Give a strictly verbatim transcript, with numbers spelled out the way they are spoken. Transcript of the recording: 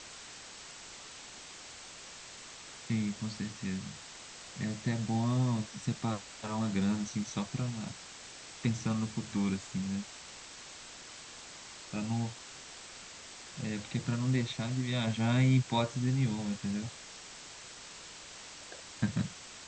Sim, com certeza. É até bom separar uma grana, assim, só pra pensando no futuro, assim, né? Pra não, é, porque pra não deixar de viajar em hipótese nenhuma, entendeu?